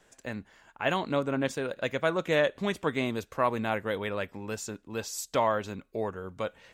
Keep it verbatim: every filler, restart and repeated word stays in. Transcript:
And I don't know that I'm necessarily, like, if I look at points per game is probably not a great way to, like, list, list stars in order. But